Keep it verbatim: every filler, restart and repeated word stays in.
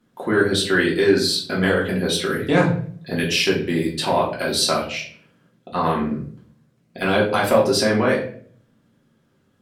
queer history is American history. Yeah. And it should be taught as such. Um, and I, I felt the same way.